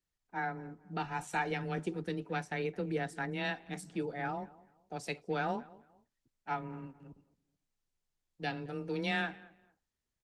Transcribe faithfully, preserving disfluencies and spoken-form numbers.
um, bahasa yang wajib untuk dikuasai itu biasanya S Q L atau S Q L, um, dan tentunya